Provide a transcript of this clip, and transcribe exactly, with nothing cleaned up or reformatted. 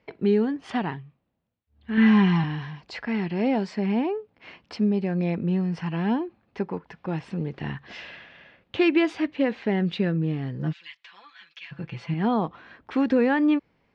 미운 사랑. 아, 추가열의 여수행, 진미령의 미운 사랑 두 곡 듣고 왔습니다. 케이비에스 해피 에프엠 주현미의 러브레터 함께하고 계세요. 구도연님